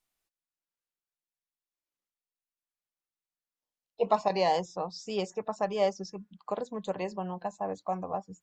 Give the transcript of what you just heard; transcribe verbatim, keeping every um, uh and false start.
¿Qué pasaría eso? Sí, es que pasaría eso, es que corres mucho riesgo, nunca sabes cuándo vas a